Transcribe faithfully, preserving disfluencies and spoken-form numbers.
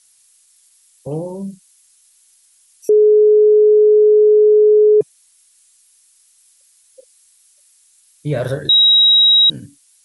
Oh, iya harus.